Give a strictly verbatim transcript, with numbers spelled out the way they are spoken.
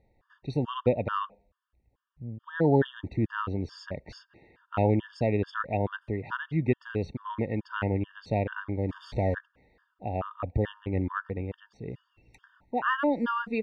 just a little bit about where were you in two thousand six uh, when you decided to start Element three? How did you get to this moment in time when you decided I'm going to start uh, a branding and marketing agency? Well, I don't know if you've